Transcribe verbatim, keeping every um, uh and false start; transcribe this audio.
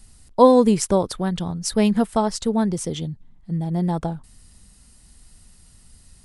All these thoughts went on, swaying her first to one decision and then another.